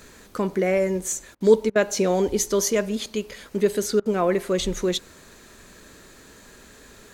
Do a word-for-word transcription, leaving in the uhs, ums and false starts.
Compliance, Motivation ist da sehr wichtig und wir versuchen auch alle falschen Vorstellungen